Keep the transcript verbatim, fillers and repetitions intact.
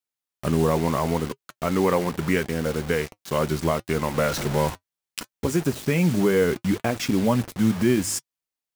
I knew what I wanted. I wanted. I knew what I wanted to be at the end of the day. So I just locked in on basketball. Was it a thing where you actually wanted to do this